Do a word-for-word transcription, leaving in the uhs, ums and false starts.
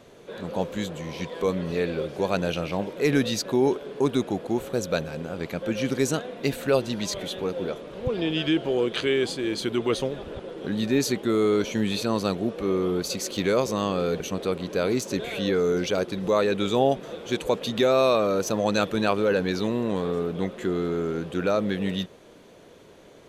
Donc en plus du jus de pomme, miel, guarana, gingembre et le disco, eau de coco, fraise, banane, avec un peu de jus de raisin et fleurs d'hibiscus pour la couleur. Comment il y a une idée pour créer ces, ces deux boissons? L'idée c'est que je suis musicien dans un groupe euh, Six Killers, hein, euh, chanteur-guitariste, et puis euh, j'ai arrêté de boire il y a deux ans. J'ai trois petits gars, euh, ça me rendait un peu nerveux à la maison, euh, donc euh, de là m'est venue l'idée.